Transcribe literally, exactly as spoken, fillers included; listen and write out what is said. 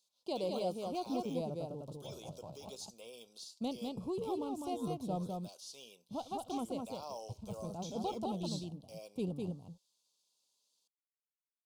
Det är helt, helt, helt motiverat att ropa på. Men, men hur gör man sen liksom? Vad, vad ska man säga? Borta med vinden, filmen.